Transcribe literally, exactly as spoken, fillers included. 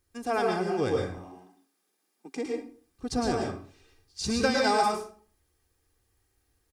한 사람이 하는 거예요. 오케이? 그렇잖아요. 진단이 나와서